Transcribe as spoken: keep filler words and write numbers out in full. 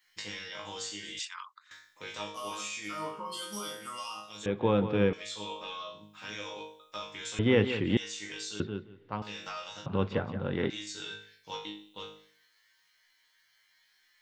天，然后去想回到过去。还有双截棍是吧？截棍对，没错，呃，还有呃，比如说夜曲，夜曲也是当年拿了很多奖的，也一直我我。